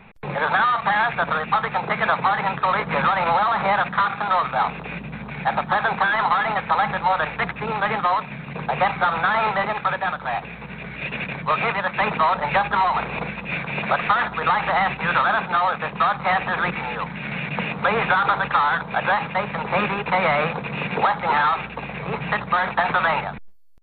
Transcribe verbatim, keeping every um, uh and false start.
It is now apparent that the Republican ticket of Harding and Coolidge is running well ahead of Cox and Roosevelt. At the present time, Harding has collected more than sixteen million votes against some nine million for the Democrats. We'll give you the state vote in just a moment. But first, we'd like to ask you to let us know if this broadcast is reaching you. Please drop us a card, address station K D K A, Westinghouse, East Pittsburgh, Pennsylvania.